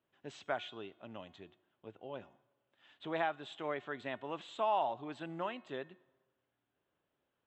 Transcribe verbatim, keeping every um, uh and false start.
especially anointed with oil. So we have the story, for example, of Saul, who was anointed